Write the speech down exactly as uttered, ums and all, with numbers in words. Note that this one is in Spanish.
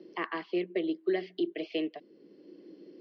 a hacer películas y presenta